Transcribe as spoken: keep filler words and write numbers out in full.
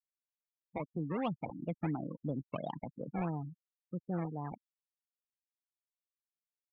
för tio år sedan. Det kan man ju lugnt börja faktiskt. Ja, det kan jag lära.